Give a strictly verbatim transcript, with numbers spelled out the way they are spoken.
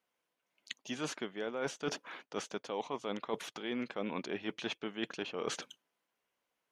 Dieses gewährleistet, dass der Taucher seinen Kopf drehen kann und erheblich beweglicher ist.